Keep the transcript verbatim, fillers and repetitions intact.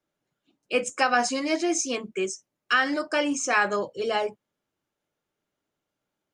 Excavaciones recientes han localizado el altar de Atenea en la zona.